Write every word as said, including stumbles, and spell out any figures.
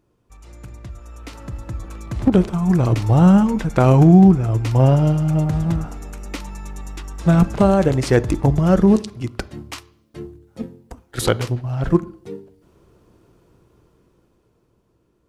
Udah tahu lama, udah tahu lama. Kenapa ada inisiatif Omarut gitu? Terus ada Omarut.